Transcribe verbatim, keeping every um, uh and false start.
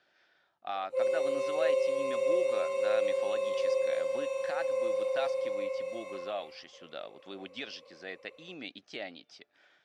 А когда вы называете имя Бога, да, мифологическое, вы как бы вытаскиваете Бога за уши сюда. Вот вы его держите за это имя и тянете.